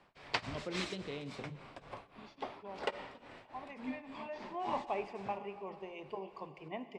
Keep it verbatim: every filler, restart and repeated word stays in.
No permiten que entre. Sí, sí, claro. Hombre, es que Venezuela es uno de los países más ricos de todo el continente.